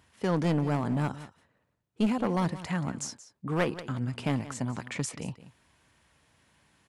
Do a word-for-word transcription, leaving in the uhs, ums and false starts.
filled in well enough. He had a lot of talents, great on mechanics and electricity.